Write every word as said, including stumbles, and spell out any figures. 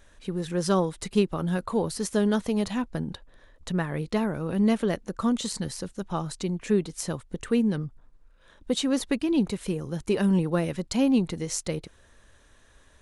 She was resolved to keep on her course as though nothing had happened, to marry Darrow and never let the consciousness of the past intrude itself between them. But she was beginning to feel that the only way of attaining to this state